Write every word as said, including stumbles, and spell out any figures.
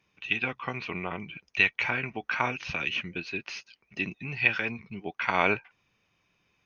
Jeder Konsonant, der kein Vokalzeichen besitzt, den inhärenten Vokal